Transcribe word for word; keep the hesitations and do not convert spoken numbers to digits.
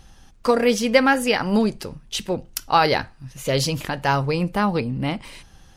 corrigir demasiado, muito. Tipo, olha, se a ginga tá ruim, tá ruim, né?